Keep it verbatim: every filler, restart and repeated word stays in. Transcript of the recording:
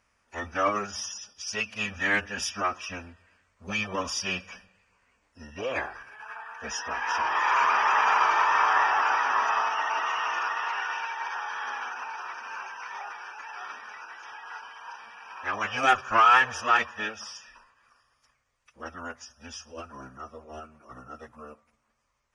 and those seeking their destruction, we will seek their destruction. And when you have crimes like this, whether it's this one or another one or another group,